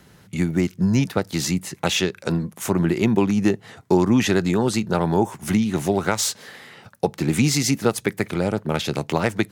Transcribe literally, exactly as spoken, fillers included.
Je weet niet wat je ziet. Als je een Formule één bolide Eau Rouge Raidillon ziet naar omhoog vliegen vol gas. Op televisie ziet er dat spectaculair uit, maar als je dat live bekijkt,